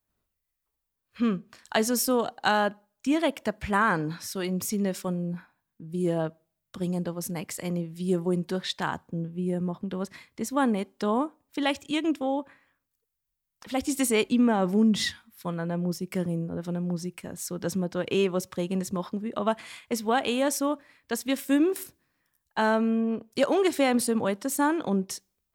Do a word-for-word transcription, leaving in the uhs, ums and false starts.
Hm. Also so ein direkter Plan, so im Sinne von wir bringen da was Neues ein, wir wollen durchstarten, wir machen da was, das war nicht da. Vielleicht irgendwo, vielleicht ist das eh immer ein Wunsch von einer Musikerin oder von einem Musiker, so dass man da eh was Prägendes machen will, aber es war eher so, dass wir fünf ähm, ja ungefähr im selben Alter sind und